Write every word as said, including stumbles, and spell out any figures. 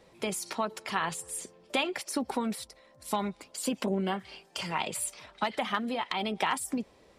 des Podcasts Denkzukunft vom Seebrunner Kreis. Heute haben wir einen Gast, mit